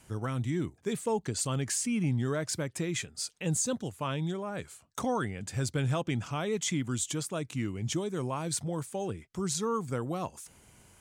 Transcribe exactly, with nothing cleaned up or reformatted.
around you. They focus on exceeding your expectations and simplifying your life. Corient has been helping high achievers just like you enjoy their lives more fully, preserve their wealth,